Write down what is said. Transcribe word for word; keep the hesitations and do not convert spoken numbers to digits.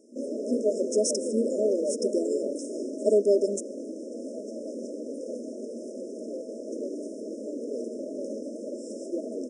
People have just a few hours to get out. Other buildings...